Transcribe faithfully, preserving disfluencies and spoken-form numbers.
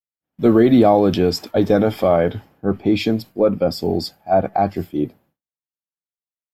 The radiologist identified her patient's blood vessels had atrophied.